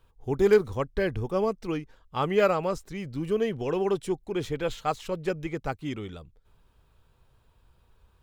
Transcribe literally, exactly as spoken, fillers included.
হোটেলের ঘরটায় ঢোকা মাত্রই আমি আর আমার স্ত্রী দুজনেই বড় বড় চোখ করে সেটার সাজসজ্জার দিকে তাকিয়ে রইলাম।